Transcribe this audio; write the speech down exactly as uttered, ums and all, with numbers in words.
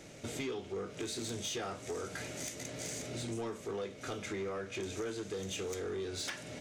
field work. This isn't shop work. This is more for like country arches, residential areas.